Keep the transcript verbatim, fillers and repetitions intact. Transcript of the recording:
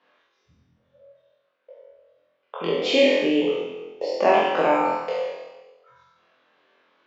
включи фильм старкрафт